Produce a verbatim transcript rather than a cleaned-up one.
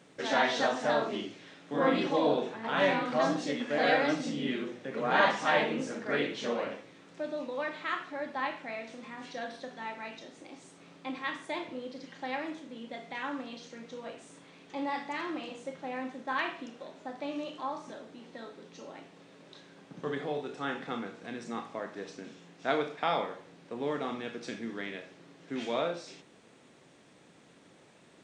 which I shall tell thee. For behold, I am come to declare unto you the glad tidings of great joy. For the Lord hath heard thy prayers, and hath judged of thy righteousness, and hath sent me to declare unto thee that thou mayest rejoice, and that thou mayest declare unto thy people that they may also be filled with joy. For behold, the time cometh, and is not far distant, that with power the Lord omnipotent who reigneth, who was,